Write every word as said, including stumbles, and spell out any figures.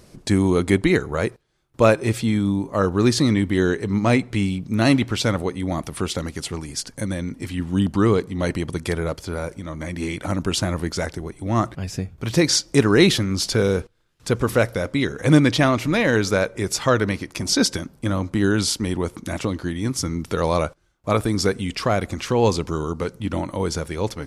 do a good beer, right? But if you are releasing a new beer, it might be ninety percent of what you want the first time it gets released. And then if you rebrew it, you might be able to get it up to that, you know, ninety-eight, one hundred percent of exactly what you want. I see. But it takes iterations to to perfect that beer. And then the challenge from there is that it's hard to make it consistent. You know, beer is made with natural ingredients, and there are a lot of a lot of things that you try to control as a brewer, but you don't always have the ultimate